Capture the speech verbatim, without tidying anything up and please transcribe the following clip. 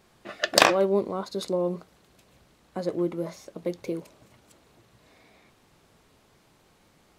It probably won't last as long as it would with a big tail.